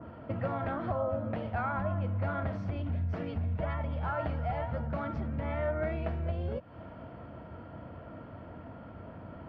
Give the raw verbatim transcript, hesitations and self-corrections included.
You're gonna hold me, are you gonna see? Sweet daddy, are you ever going to marry me?